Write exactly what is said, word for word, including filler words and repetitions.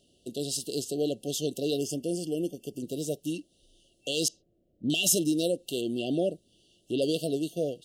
Entonces este, este güey lo puso entre ella. Dice, entonces lo único que te interesa a ti es más el dinero que mi amor. Y la vieja le dijo,